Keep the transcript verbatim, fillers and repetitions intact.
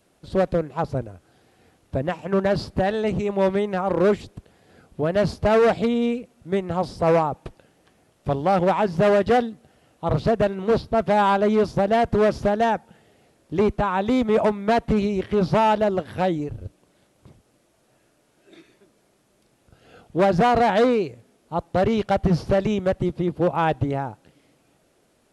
أسوة حسنة، فنحن نستلهم منها الرشد ونستوحي منها الصواب. فالله عز وجل أرشد المصطفى عليه الصلاة والسلام لتعليم أمته خصال الخير وزرع الطريقة السليمة في فؤادها.